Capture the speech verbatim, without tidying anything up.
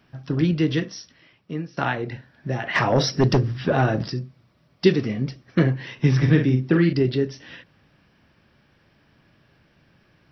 three digits inside that house. The div- uh, d- dividend is going to be three digits.